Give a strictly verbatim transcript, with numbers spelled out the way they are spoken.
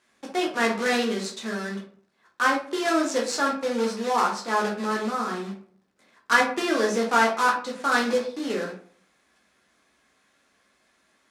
I think my brain is turned. I feel as if something was lost out of my mind. I feel as if I ought to find it here.